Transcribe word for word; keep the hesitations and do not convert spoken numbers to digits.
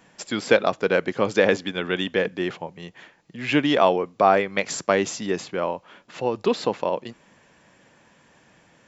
still sad after that because that has been a really bad day for me. Usually I would buy McSpicy as well. For those of our in